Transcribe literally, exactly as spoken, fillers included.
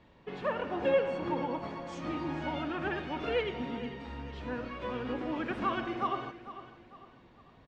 Cercano